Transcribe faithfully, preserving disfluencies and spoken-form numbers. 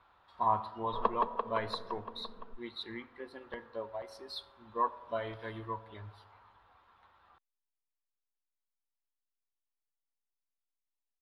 path was blocked by strokes, which represented the vices brought by the Europeans.